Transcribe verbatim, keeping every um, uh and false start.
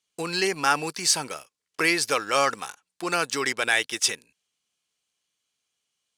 उनले मामुतीसँग प्रेज द लर्डमा पुनः जोडी बनाएकी छिन्।